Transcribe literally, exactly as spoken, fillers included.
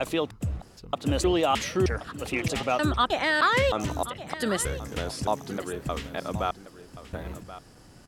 I feel optimistic. Truly optimistic about the future. About I'm, op- I'm optimistic. Optimistic about about.